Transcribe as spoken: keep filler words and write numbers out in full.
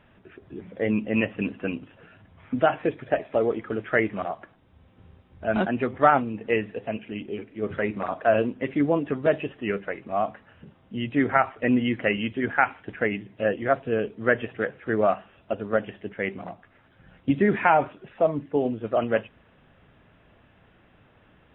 in, in this instance, that is protected by what you call a trademark. Um, okay. And your brand is essentially your trademark. Um, if you want to register your trademark, you do have, in the U K, you do have to trade, uh, you have to register it through us as a registered trademark. You do have some forms of unregistered